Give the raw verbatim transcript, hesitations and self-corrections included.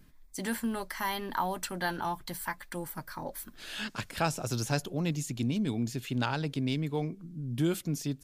Sie dürfen nur kein Auto dann auch de facto verkaufen. Ach krass, also das heißt, ohne diese Genehmigung, diese finale Genehmigung, dürften Sie